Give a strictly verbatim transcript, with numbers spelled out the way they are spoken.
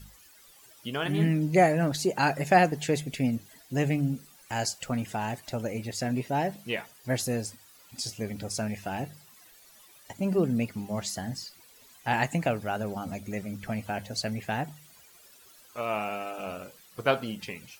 You know what I mean? Mm, yeah, no, see, I, if I had the choice between living as twenty-five till the age of seventy-five yeah. versus just living till seventy-five, I think it would make more sense. I, I think I would rather want like living twenty-five till seventy-five. Uh, without the change.